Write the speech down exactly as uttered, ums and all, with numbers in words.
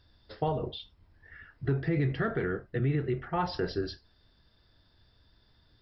follows. The pig interpreter immediately processes